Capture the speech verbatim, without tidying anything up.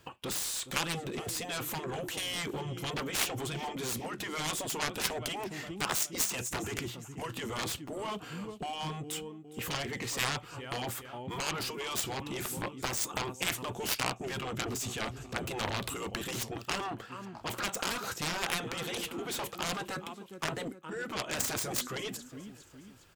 das gerade im Sinne von Loki und WandaVision, wo es immer um dieses Multiverse und so weiter schon ging, das ist jetzt dann wirklich Multiverse pur und ich freue mich wirklich sehr auf Marvel Studios What If, das am elften August starten wird und wir werden sicher dann genauer darüber berichten. Um, auf Platz acht, ja, ein Bericht, Ubisoft arbeitet an dem über Assassin's Creed.